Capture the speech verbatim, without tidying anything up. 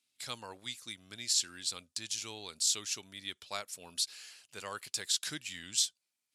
become our weekly mini-series on digital and social media platforms that architects could use.